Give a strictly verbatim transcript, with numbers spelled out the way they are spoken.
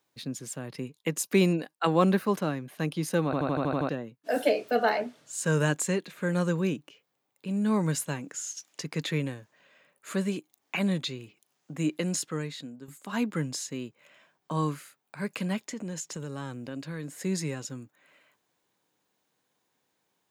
Society. It's been a wonderful time. Thank you so much. Okay, bye-bye. So that's it for another week. Enormous thanks to Katrina for the energy, the inspiration, the vibrancy of her connectedness to the land and her enthusiasm